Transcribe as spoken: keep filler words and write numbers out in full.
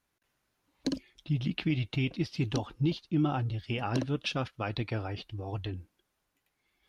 Die Liquidität ist jedoch nicht immer an die Realwirtschaft weitergereicht worden.